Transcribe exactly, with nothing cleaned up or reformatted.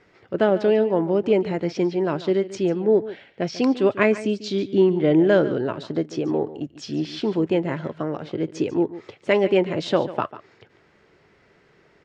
我到中央广播电台的贤琴老师的节目，那新竹 I C 之音任乐伦老师的节目，以及幸福电台何方老师的节目，三个电台受访。